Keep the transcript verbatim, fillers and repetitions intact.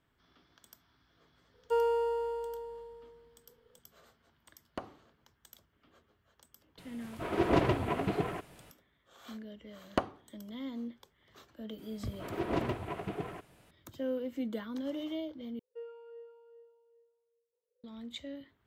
Turn off and go to, and then go to easy. So if you downloaded it, then you launcher.